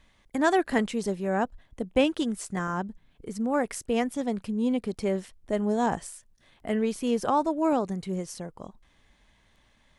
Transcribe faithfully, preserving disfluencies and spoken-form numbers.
In other countries of Europe, the banking snob is more expansive and communicative than with us, and receives all the world into his circle.